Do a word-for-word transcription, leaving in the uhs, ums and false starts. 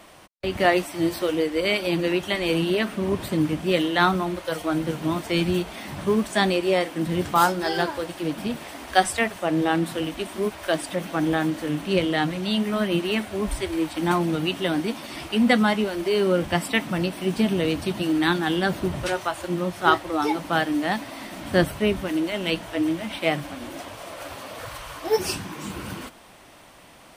High காய்ஸ்ன்னு சொல்லுது. எங்கள் வீட்டில் நிறைய ஃப்ரூட்ஸ் இருந்தது, எல்லாம் நோம்பு திறக்க வந்துருக்கோம். சரி ஃப்ரூட்ஸ் தான் நிறையா இருக்குதுன்னு சொல்லி பால் நல்லா கொதிக்க வச்சு கஸ்டர்ட் பண்ணலான்னு சொல்லிட்டு ஃப்ரூட் கஸ்டர்ட் பண்ணலான்னு சொல்லிட்டு எல்லாமே. நீங்களும் நிறைய ஃப்ரூட்ஸ் இருந்துச்சுன்னா உங்கள் வீட்டில் வந்து இந்த மாதிரி வந்து ஒரு கஸ்டர்ட் பண்ணி ஃப்ரிட்ஜரில் வச்சுட்டிங்கன்னா நல்லா சூப்பராக பசங்களும் சாப்பிடுவாங்க. பாருங்கள், சப்ஸ்கிரைப் பண்ணுங்கள், லைக் பண்ணுங்கள், ஷேர் பண்ணுங்கள்.